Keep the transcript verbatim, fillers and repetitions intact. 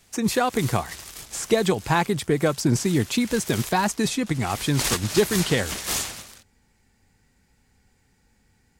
and shopping cart. Schedule package pickups and see your cheapest and fastest shipping options from different carriers.